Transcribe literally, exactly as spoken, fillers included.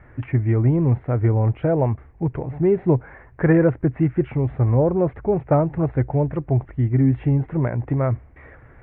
Znači violinu sa violončelom u tom smislu kreira specifičnu sonornost, konstantno se kontrapunktski igrajući instrumentima.